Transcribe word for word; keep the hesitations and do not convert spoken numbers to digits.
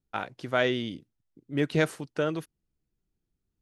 que vai meio que refutando